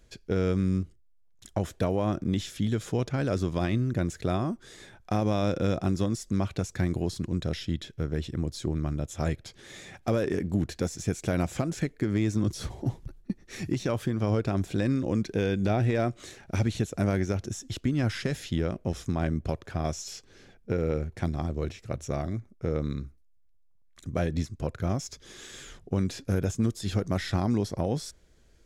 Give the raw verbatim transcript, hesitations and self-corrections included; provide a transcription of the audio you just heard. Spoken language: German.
ähm, auf Dauer nicht viele Vorteile, also Weinen, ganz klar. Aber äh, ansonsten macht das keinen großen Unterschied, äh, welche Emotionen man da zeigt. Aber äh, gut, das ist jetzt kleiner Funfact gewesen und so. Ich auf jeden Fall heute am Flennen und äh, daher habe ich jetzt einfach gesagt, ich bin ja Chef hier auf meinem Podcast-Kanal, äh, wollte ich gerade sagen, ähm, bei diesem Podcast. Und äh, das nutze ich heute mal schamlos aus.